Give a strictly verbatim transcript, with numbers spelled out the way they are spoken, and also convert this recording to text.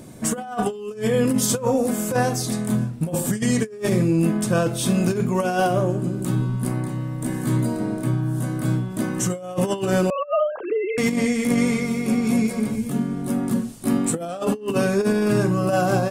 Traveling so fast, my feet ain't touching the ground. Traveling away, traveling like